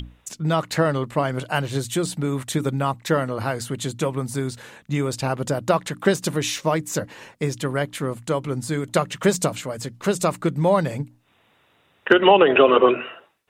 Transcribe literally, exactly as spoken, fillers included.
nocturnal primate, and it has just moved to the Nocturnal House, which is Dublin Zoo's newest habitat. Doctor Christopher Schweitzer is director of Dublin Zoo. Doctor Christoph Schweitzer. Christoph, good morning. Good morning, Jonathan.